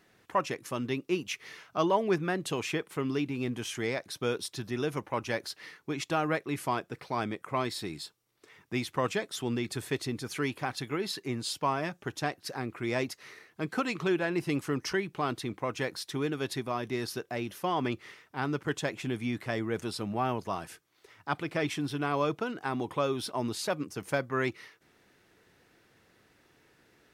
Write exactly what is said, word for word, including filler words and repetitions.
project funding each, along with mentorship from leading industry experts to deliver projects which directly fight the climate crises. These projects will need to fit into three categories: inspire, protect and create, and could include anything from tree planting projects to innovative ideas that aid farming and the protection of U K rivers and wildlife. Applications are now open and will close on the seventh of February.